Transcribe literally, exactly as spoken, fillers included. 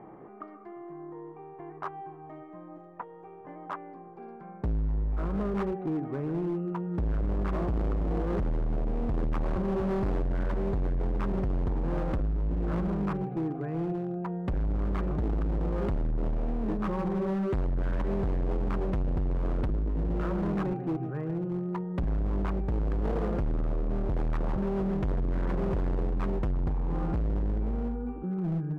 I'ma make it rain. I'ma make it rain. I'ma make it rain.